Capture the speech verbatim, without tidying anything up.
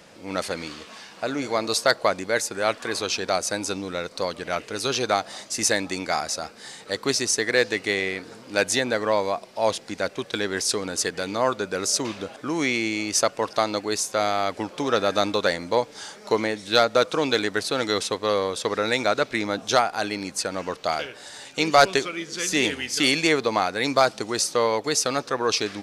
una famiglia. A lui quando sta qua, diverso da altre società, senza nulla da togliere altre società, si sente in casa. E questo è il segreto che l'azienda Agrova ospita tutte le persone, sia dal nord che dal sud. Lui sta portando questa cultura da tanto tempo, come già d'altronde le persone che ho sopra, sopraelencate prima già all'inizio hanno portato. Infatti, sì, sì, il lievito madre, infatti questo, questa è un'altra procedura.